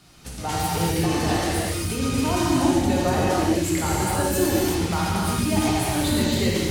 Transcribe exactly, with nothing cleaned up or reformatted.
Was in dem vollen Munde bei uns gerade dazu? Machen Sie Ihr extra Schnittchen.